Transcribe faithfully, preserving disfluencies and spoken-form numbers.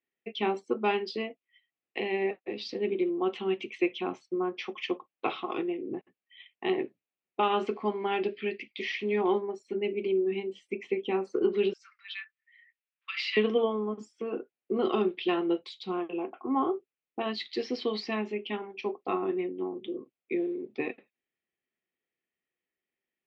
zekâsı bence, eee, işte, ne bileyim, matematik zekâsından çok çok daha önemli. Eee, bazı konularda pratik düşünüyor olması, ne bileyim, mühendislik zekâsı, ıvırı zıvırı, başarılı olmasını ön planda tutarlar ama ben açıkçası sosyal zekânın çok daha önemli olduğu yönünde